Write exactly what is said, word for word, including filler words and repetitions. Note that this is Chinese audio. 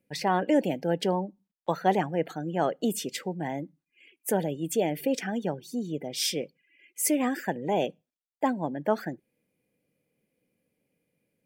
早上六点多钟，我和两位朋友一起出门，做了一件非常有意义的事。虽然很累，但我们都很